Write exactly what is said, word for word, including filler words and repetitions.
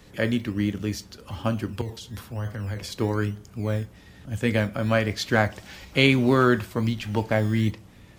I need to read at least a hundred books before I can write a story away. I think I, I might extract a word from each book I read